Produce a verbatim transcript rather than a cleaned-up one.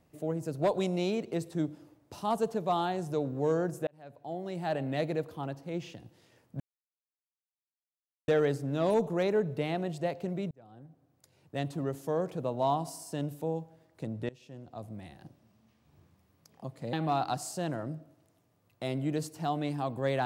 For he says, what we need is to positivize the words that have only had a negative connotation. There is no greater damage that can be done than to refer to the lost, sinful condition of man. Okay, I'm a, a sinner, and you just tell me how great I